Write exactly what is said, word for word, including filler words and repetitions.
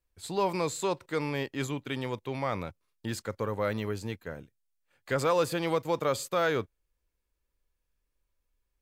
словно сотканные из утреннего тумана, из которого они возникали. Казалось, они вот-вот растают,